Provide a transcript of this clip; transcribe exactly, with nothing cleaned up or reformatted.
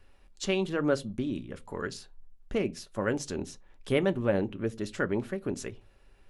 Change there must be, of course. Pigs, for instance, came and went with disturbing frequency.